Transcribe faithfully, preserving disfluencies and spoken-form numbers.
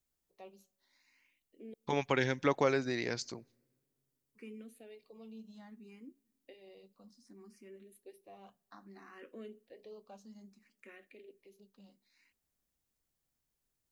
tal vez no, Como por ejemplo, ¿cuáles dirías tú? que no saben cómo lidiar bien eh, con sus emociones, les cuesta hablar o en, en todo caso identificar qué, qué es lo que